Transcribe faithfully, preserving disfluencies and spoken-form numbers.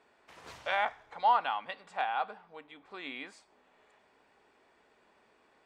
Ah, come on now, I'm hitting tab. Would you please?